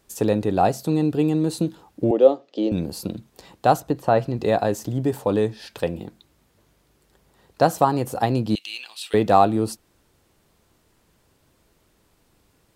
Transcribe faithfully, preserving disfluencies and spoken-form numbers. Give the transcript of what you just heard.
exzellente Leistungen bringen müssen oder gehen müssen. Das bezeichnet er als liebevolle Strenge. Das waren jetzt einige Ideen aus Ray Dalios